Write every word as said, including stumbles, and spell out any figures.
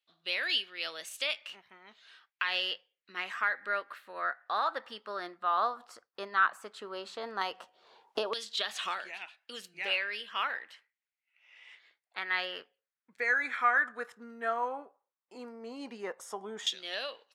very realistic. Mm-hmm. I my heart broke for all the people involved in that situation. Like, it was just hard. Yeah. It was yeah. very hard. And I... Very hard with no immediate solution. No.